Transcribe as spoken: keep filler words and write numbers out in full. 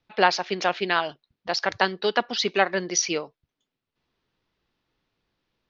plaça fins al final, descartant tota possible rendició.